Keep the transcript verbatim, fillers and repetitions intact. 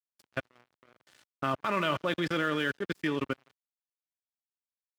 Um, I don't know. Like we said earlier, good to see a little bit